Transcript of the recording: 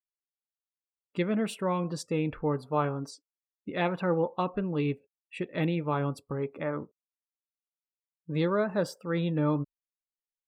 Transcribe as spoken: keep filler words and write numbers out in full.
Given her strong disdain towards violence, the Avatar will up and leave should any violence break out. Lyra has three known